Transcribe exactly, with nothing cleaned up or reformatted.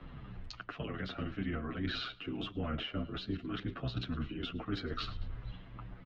Following its home video release, Jules White Sharp received mostly positive reviews from critics.